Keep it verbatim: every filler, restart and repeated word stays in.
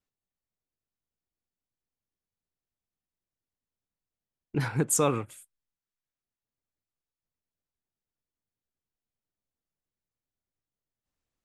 اتصرف.